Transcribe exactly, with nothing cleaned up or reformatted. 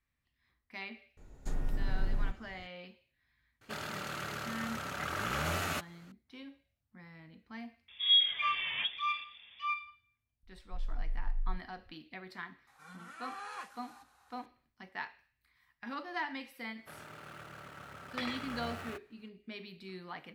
Okay, so they want to play one, two, ready, play. Just real short like that on the upbeat every time. Boom, boom, boom, like that. I hope that that makes sense. So then you can go through, you can maybe do like an